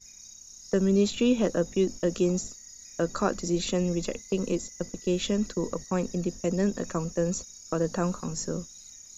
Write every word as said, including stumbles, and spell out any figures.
The ministry had appealed against a court decision rejecting its application to appoint independent accountants for the town council.